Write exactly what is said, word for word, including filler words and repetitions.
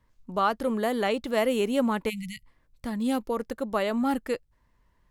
பாத்ரூம்ல லைட் வேற எரிய மாட்டேங்குது, தனியா போறதுக்கு பயமா இருக்கு.